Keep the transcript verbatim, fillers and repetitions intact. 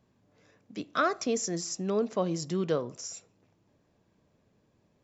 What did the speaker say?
The artist is known for his doodles.